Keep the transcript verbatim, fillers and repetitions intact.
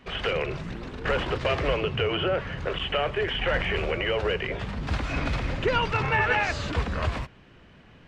Stone. Press the button on the dozer and start the extraction when you're ready. Kill the menace!